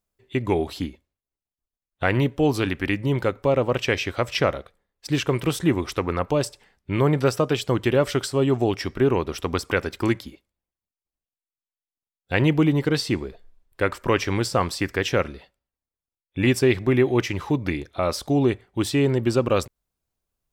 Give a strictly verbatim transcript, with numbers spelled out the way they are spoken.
и Гоу-Хи. Они ползали перед ним, как пара ворчащих овчарок, слишком трусливых, чтобы напасть, но недостаточно утерявших свою волчью природу, чтобы спрятать клыки. Они были некрасивы, как, впрочем, и сам Ситка Чарли. Лица их были очень худы, а скулы усеяны безобразными